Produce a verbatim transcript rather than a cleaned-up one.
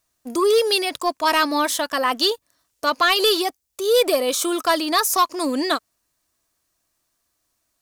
दुई मिनेटको परामर्शका लागि तपाईँले यति धेरै शुल्क लिन सक्नुहुन्न!